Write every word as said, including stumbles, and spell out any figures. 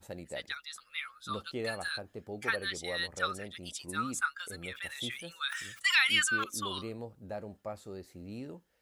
sanitario. Nos queda bastante poco para que podamos realmente incluir en nuestras cifras, ¿sí? Y que logremos dar un paso decidido